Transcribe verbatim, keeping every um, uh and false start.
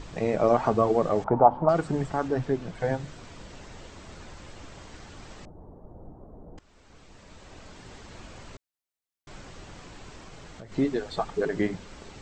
ايه اروح ادور او كده عشان اعرف ان في حد هيفيدني، فاهم؟ اكيد يا صاحبي، انا جاي.